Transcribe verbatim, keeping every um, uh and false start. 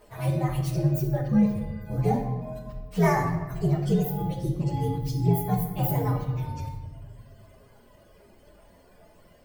Eine Einstellung zu überprüfen, oder? Klar, auf den Optimisten begegnet dem vieles, was besser laufen könnte.